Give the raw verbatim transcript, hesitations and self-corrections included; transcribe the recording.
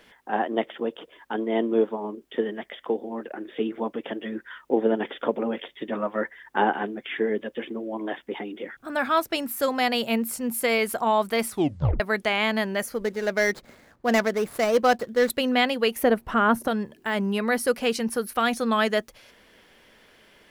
uh, next week, and then move on to the next cohort and see what we can do over the next couple of weeks to deliver uh, and make sure that there's no one left behind here. And there has been so many instances of this will be delivered then and this will be delivered whenever they say, but there's been many weeks that have passed on uh, numerous occasions, so it's vital now that